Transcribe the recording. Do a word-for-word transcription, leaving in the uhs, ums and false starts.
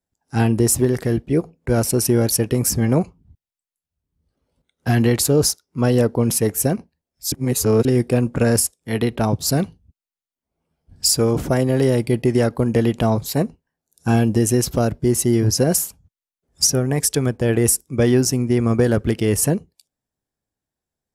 and this will help you to access your settings menu, and it shows my account section, so you can press edit option. So finally I get to the account delete option, and this is for P C users. So next method is by using the mobile application.